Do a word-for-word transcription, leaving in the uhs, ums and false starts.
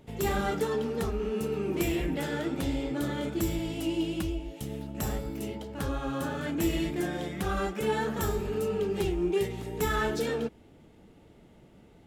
യാതൊന്നും വേണ്ട നീ മതി പ്രാർത്ഥിപ്പാനേക ആഗ്രഹം നിന്റെ രാജ്യം